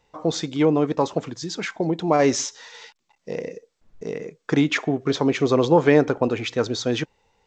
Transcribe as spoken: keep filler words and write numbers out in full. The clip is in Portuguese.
conseguia ou não evitar os conflitos. Isso acho que ficou muito mais é, é, crítico, principalmente nos anos noventa, quando a gente tem as missões de